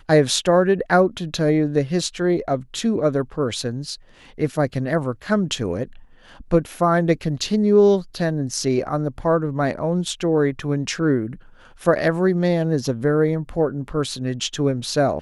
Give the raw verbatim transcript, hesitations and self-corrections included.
I have started out to tell you the history of two other persons, if I can ever come to it, but find a continual tendency on the part of my own story to intrude, for every man is a very important personage to himself.